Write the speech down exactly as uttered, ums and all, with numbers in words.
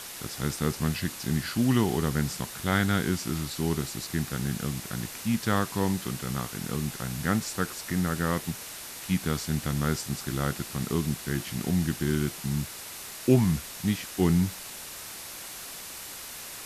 Das heißt also, man schickt es in die Schule oder wenn es noch kleiner ist, ist es so, dass das Kind dann in irgendeine Kita kommt und danach in irgendeinen Ganztagskindergarten. Kitas sind dann meistens geleitet von irgendwelchen umgebildeten, um, nicht un,